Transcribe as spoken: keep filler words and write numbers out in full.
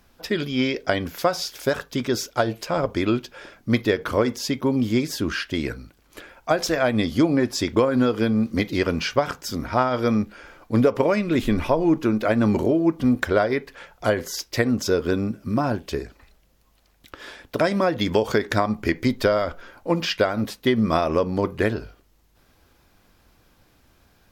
Atelier ein fast fertiges Altarbild mit der Kreuzigung Jesu stehen, als er eine junge Zigeunerin mit ihren schwarzen Haaren und der bräunlichen Haut und einem roten Kleid als Tänzerin malte. Dreimal die Woche kam Pepita und stand dem Maler Modell.